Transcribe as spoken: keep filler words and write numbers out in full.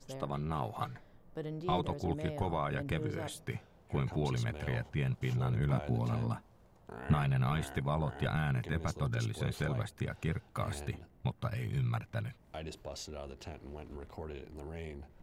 Vastavan nauhan. Auto kulki kovaa ja kevyesti, kuin puoli metriä tienpinnan yläpuolella. Nainen aisti valot ja äänet epätodellisen selvästi ja kirkkaasti, mutta ei ymmärtänyt.